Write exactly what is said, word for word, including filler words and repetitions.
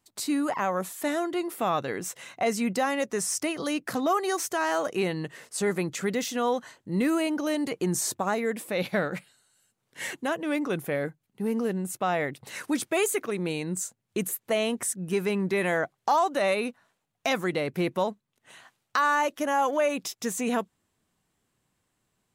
to our founding fathers as you dine at the stately colonial-style inn, serving traditional New England-inspired fare. Not New England fare, New England-inspired, which basically means it's Thanksgiving dinner all day, every day, people. I cannot wait to see how